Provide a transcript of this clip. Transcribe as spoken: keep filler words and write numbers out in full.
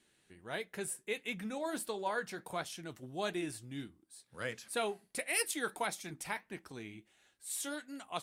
right? Because it ignores the larger question of what is news. Right. So to answer your question technically, certain